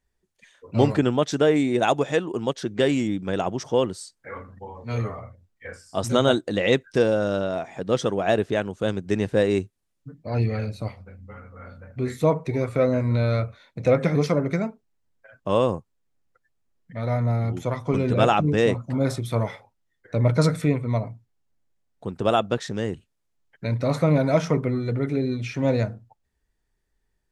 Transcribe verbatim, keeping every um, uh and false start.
اه. ممكن الماتش ده يلعبوا حلو، الماتش الجاي ما يلعبوش خالص. ايوه. اصل ده انا صح. لعبت آه، حداشر وعارف يعني، وفاهم الدنيا فيها ايه. ايوه ايوه صح. بالظبط كده فعلا. آه، انت لعبت حداشر قبل كده؟ اه. لا انا بصراحه كل كنت اللي بلعب لعبته باك. خماسي بصراحه. طب مركزك فين في الملعب؟ كنت بلعب باك شمال. يعني انت اصلا يعني اشول بال- برجل الشمال يعني.